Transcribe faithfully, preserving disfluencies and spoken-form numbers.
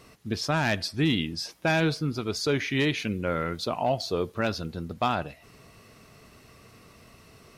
Besides these, thousands of association nerves are also present in the body.